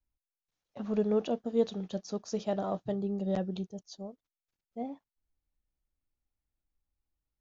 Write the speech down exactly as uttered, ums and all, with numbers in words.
Er wurde notoperiert und unterzog sich einer aufwendigen Rehabilitation.